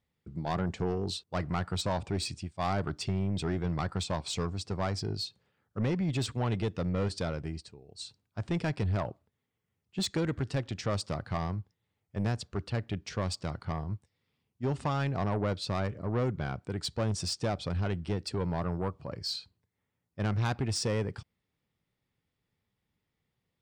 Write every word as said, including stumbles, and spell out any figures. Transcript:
with modern tools like Microsoft three sixty-five or Teams or even Microsoft Surface devices. Or maybe you just want to get the most out of these tools. I think I can help. Just go to protected trust dot com, and that's protected trust dot com. You'll find on our website a roadmap that explains the steps on how to get to a modern workplace. And I'm happy to say that